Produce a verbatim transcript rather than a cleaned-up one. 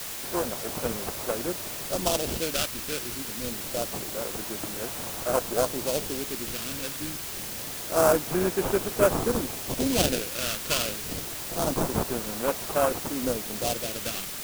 for another ten minutes later, a model showed out to fit as you can manufacture that as a good unit. Uh, walkers also with the design of the uh, Union Pacific West City Streamliner uh, car. Constant system, and what the car is two notes and da da da da.